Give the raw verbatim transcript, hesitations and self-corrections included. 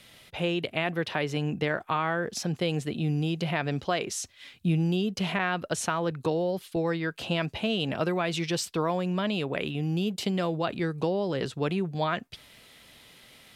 paid advertising, there are some things that you need to have in place. You need to have a solid goal for your campaign. Otherwise, you're just throwing money away. You need to know what your goal is. What do you want